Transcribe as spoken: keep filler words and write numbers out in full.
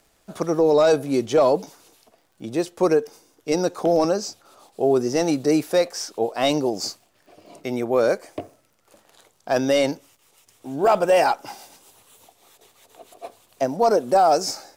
Put it all over your job. You just put it in the corners or where there's any defects or angles in your work, and then rub it out. And what it does